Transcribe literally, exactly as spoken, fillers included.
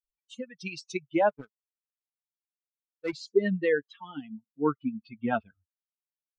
activities together. They spend their time working together.